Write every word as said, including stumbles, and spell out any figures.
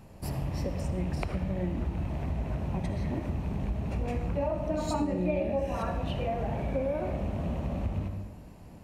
Sits next to her and watches her. Don't jump on the table, Bob. Share right there.